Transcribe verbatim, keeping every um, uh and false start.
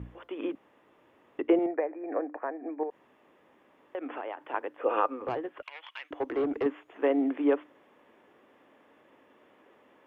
die in Berlin und Brandenburg Feiertage zu haben, weil es auch ein Problem ist, wenn wir